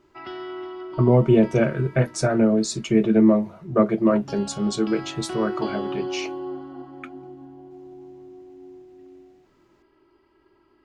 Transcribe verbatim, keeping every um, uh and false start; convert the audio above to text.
Amorbieta-Ezzano is situated among rugged mountains and has a rich historical heritage.